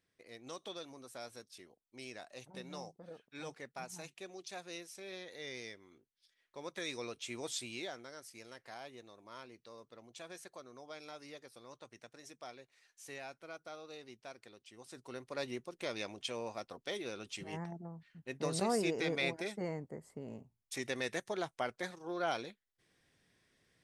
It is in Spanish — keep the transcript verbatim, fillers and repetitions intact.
eh, no todo el mundo sabe hacer chivo. Mira, este Ay, no, no. pero, Lo ah, que pasa es ajá. que muchas veces, em, ¿cómo te digo? Los chivos sí andan así en la calle, normal y todo, pero muchas veces cuando uno va en la vía, que son las autopistas principales, se ha tratado de evitar que los chivos circulen por allí porque había muchos atropellos de los chivitos. Claro. Eh, Entonces, no, y, si te y un metes, accidente, sí. si te metes por las partes rurales,